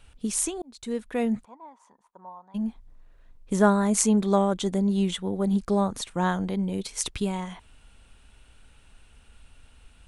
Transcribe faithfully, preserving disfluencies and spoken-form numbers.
He seemed to have grown thinner since the morning. His eyes seemed larger than usual when he glanced round and noticed Pierre.